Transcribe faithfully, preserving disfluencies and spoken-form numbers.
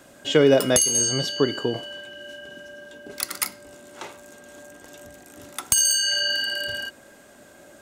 Show you that mechanism, it's pretty cool.